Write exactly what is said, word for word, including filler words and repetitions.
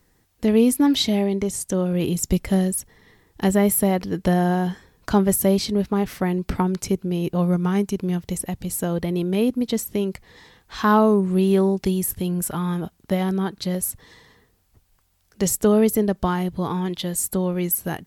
The reason I'm sharing this story is because, as I said, the conversation with my friend prompted me or reminded me of this episode, and it made me just think how real these things are. They are not just, the stories in the Bible aren't just stories that